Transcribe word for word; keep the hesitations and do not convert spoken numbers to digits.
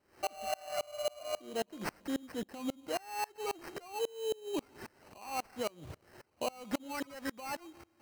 Yeah, students are coming back. Let's go. Awesome. Well, good morning, everybody.